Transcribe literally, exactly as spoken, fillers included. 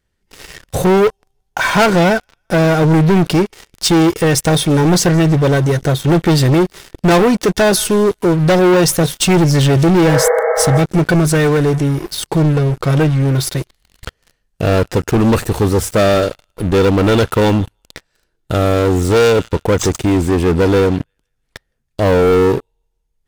خو هغه اوریدونکو چې تاسو نامه سره نه دی بلد یا تاسو نه پیژنئ نو هغوی ته تاسو دغه ووایئ تاسو چیرې زېږېدلي یاست سبق مو کومه ځای ویلی دی سکول او کالج یونیورسټۍ تر ټولو مخکې خو زه ستا ډېره مننه کوم زه په کوټه کې زېږېدلی یم او